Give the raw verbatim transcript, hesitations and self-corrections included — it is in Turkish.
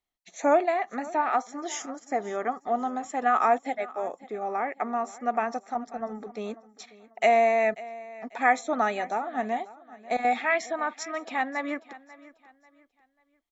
Şöyle, mesela aslında şunu seviyorum. Ona mesela alter ego diyorlar ama aslında bence tam tanımı bu değil. Eee, persona ya da hani eee, her sanatçının kendine bir